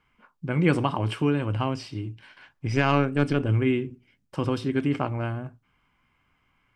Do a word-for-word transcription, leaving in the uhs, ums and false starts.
能力有什么好处呢？我很好奇。你是要用这个能力偷偷去一个地方啦，